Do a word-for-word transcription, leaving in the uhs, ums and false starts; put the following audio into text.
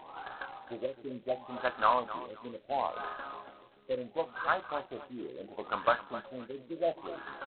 direct injection technology has been applied that injects high-pressure fuel into the combustion chamber directly